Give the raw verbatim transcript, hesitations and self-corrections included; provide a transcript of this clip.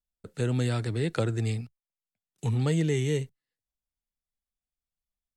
பெருமையாகவே கருதினேன். உண்மையிலேயே